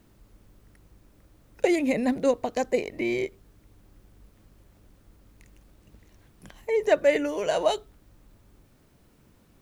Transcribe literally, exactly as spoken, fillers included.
ก็ยังเห็นทำตัวปกติดีใครจะไปรู้แล้วว่า